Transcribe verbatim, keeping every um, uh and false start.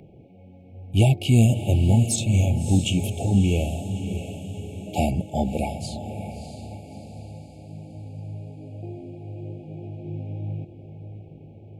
Jakie emocje budzi w Tobie ten obraz?